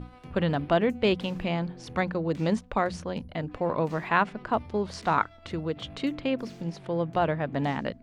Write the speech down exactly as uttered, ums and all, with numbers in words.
Put in a buttered baking pan, sprinkle with minced parsley, and pour over half a cupful of stock to which two tablespoons full of butter have been added.